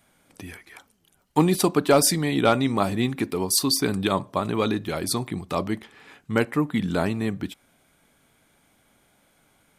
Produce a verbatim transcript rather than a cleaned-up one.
دیا گیا۔ انیس سو پچاسی میں ایرانی ماہرین کے توسط سے انجام پانے والے جائزوں کے مطابق میٹرو کی لائنیں بچ